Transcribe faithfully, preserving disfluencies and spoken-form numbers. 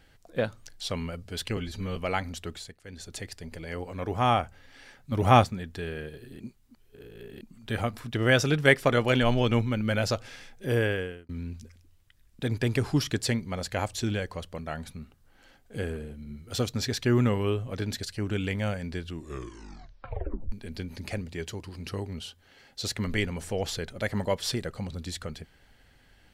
ja. som beskriver ligesom noget, hvor langt en stykke sekvens og tekst den kan lave. Og når du har, når du har sådan et... Øh, det, har, det bevæger sig lidt væk fra det oprindelige område nu, men, men altså... Øh, den, den kan huske ting, man har skal have haft tidligere i korrespondancen. Øh, og så hvis den skal skrive noget, og den skal skrive det længere end det, du... Øh, den, den, den kan med de her to tusind tokens, så skal man bede om at fortsætte, og der kan man godt se, der kommer sådan en discontent.